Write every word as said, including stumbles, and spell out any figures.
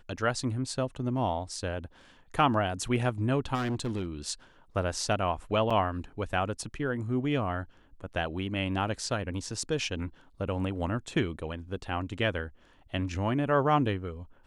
addressing himself to them all, said, "Comrades, we have no time to lose. Let us set off well armed, without its appearing who we are, but that we may not excite any suspicion, let only one or two go into the town together, and join at our rendezvous,